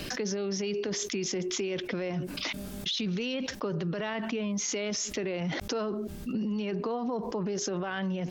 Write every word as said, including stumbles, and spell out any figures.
zavzetosti za cerkve, živeti kot bratje in sestre, to njegovo povezovanje,